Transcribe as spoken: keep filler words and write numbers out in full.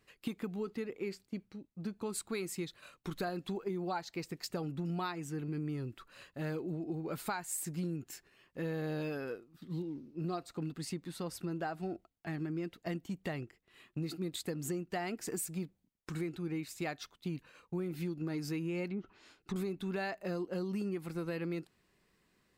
que acabou a ter este tipo de consequências. Portanto, eu acho que esta questão do mais armamento, uh, o, o, a fase seguinte, uh, note-se como no princípio só se mandavam armamento anti-tanque. Neste momento estamos em tanques, a seguir porventura ir-se a discutir o envio de meios aéreos, porventura a, a linha verdadeiramente